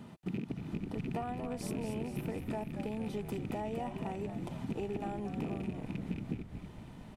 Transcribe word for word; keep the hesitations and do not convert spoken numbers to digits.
The town was named for Captain Jedediah Hyde, a landowner.